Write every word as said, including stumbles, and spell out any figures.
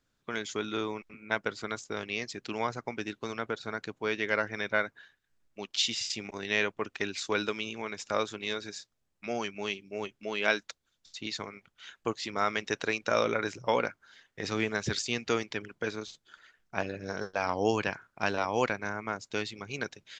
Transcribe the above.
con el sueldo de una persona estadounidense. Tú no vas a competir con una persona que puede llegar a generar muchísimo dinero porque el sueldo mínimo en Estados Unidos es muy, muy, muy, muy alto. Sí, son aproximadamente treinta dólares la hora. Eso viene a ser ciento veinte mil pesos a la la hora, a la hora nada más. Entonces, imagínate,